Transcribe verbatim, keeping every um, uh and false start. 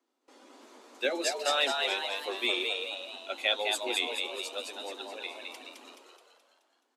There was a time when, for me, a camel's whinny was nothing more than whinny.